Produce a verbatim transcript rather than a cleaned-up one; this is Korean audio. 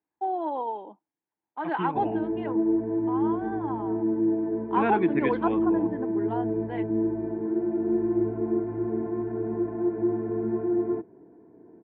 어. 아니 악어 등에 어 아. 악어 해바라기 등에 되게 좋아하고. 올라타는지는 몰랐는데